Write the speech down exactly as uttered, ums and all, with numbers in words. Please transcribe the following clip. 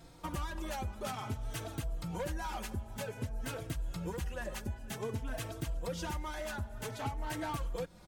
Mani àgbà, ó loud, ó clear, ó clear, ó ṣàmáyà, ó ṣàmáyà.